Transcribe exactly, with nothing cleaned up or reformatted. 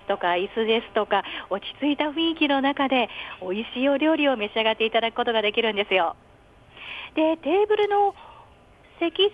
とか椅子ですとか落ち着いた雰囲気の中で美味しいお料理を召し上がっていただくことができるんですよ。で、テーブルの席